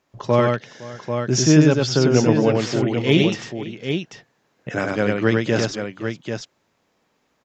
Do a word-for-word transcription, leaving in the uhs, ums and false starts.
Clark. Clark. Clark. This, this is episode, episode number one forty-eight. one forty-eight. And I've got, got a great guest. Got a great guest.